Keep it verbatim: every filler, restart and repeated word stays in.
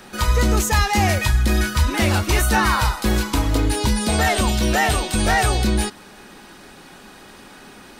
¿Qué tú sabes? ¡Mega fiesta! Perú, Perú, Perú.